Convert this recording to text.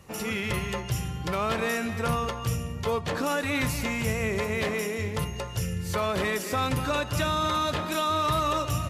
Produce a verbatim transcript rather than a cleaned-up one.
नरेंद्र पोखरी सिए सहे शंख चक्र